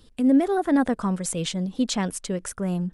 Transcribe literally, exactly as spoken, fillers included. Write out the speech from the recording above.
In the middle of another conversation, he chanced to exclaim,